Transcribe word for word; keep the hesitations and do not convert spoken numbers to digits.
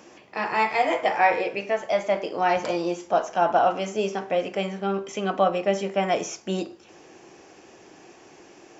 I I I like the R eight because aesthetic wise and it's sports car, but obviously it's not practical in Singapore because you can't like speed